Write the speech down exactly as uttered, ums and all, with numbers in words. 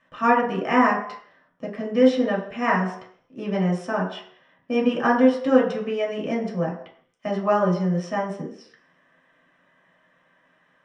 Part of the act, the condition of past, even as such, may be understood to be in the intellect as well as in the senses.